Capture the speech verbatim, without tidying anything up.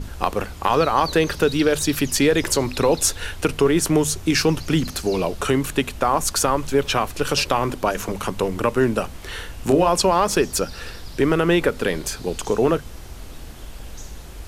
Aber aller angedenkten Diversifizierung zum Trotz, der Tourismus ist und bleibt wohl auch künftig das gesamtwirtschaftliche Standbein vom Kanton Graubünden. Wo also ansetzen? Bei einem Megatrend, wo die Corona